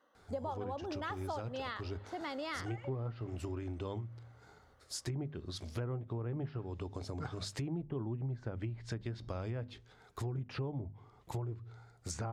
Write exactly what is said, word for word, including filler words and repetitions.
อย่าบอกนะว่ามึงหน้าสดเนี่ยใช่ไหมเนี่ยs Mikulášom Dzurindom, s týmito, s Veronikou Remišovou dokonca, s týmito ľuďmi sa vy chcete spájať? Kvôli čomu? Kvôli za